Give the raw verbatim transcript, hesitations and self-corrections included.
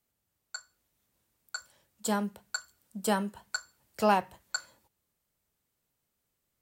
Jump, jump, clap.